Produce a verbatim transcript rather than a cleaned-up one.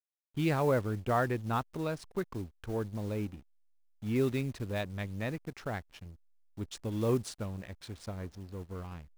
He, however, darted not the less quickly toward Milady, yielding to that magnetic attraction which the lodestone exercises over iron.